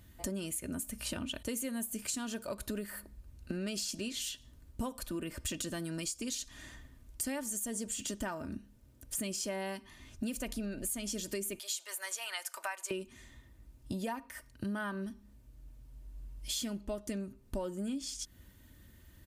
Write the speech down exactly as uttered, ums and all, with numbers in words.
to nie jest jedna z tych książek. To jest jedna z tych książek, o których myślisz, po których przeczytaniu myślisz, co ja w zasadzie przeczytałem. W sensie, nie w takim sensie, że to jest jakieś beznadziejne, tylko bardziej jak mam się po tym podnieść,